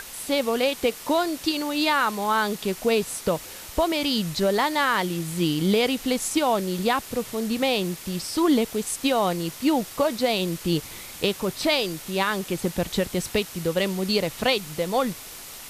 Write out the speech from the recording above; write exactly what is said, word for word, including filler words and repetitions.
Se volete continuiamo anche questo pomeriggio l'analisi, le riflessioni, gli approfondimenti sulle questioni più cogenti e cocenti, anche se per certi aspetti dovremmo dire fredde, molto